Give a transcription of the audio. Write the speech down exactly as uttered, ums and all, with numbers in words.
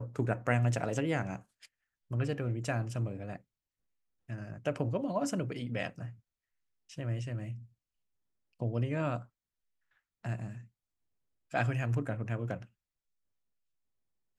ถูกดัดแปลงมาจากอะไรสักอย่างอ่ะมันก็จะโดนวิจารณ์เสมอแหละอ่าแต่ผมก็มองว่าสนุกไปอีกแบบนะใช่ไหมใช่ไหมผมวันนี้ก็อ่าอ่าก็อ่ะคุณแทมพูดก่อนคุณแทมพูดก่อน